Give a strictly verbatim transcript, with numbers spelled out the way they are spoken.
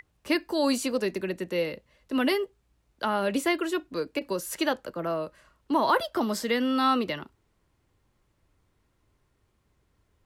結構美味しいこと言ってくれてて、でもレン、あ、リサイクルショップ結構好きだったから、まあありかもしれんな、みたいな。